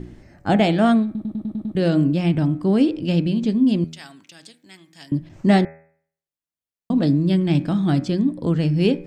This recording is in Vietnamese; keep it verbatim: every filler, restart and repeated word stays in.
Ở Đài Loan, đường giai đoạn cuối gây biến chứng nghiêm trọng cho chức năng thận nên số bệnh nhân này có hội chứng ure huyết.